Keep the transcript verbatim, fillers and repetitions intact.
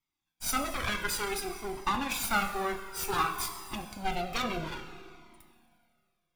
Some of their adversaries include Amish soundboard, slots, and Canadian Gummy Man.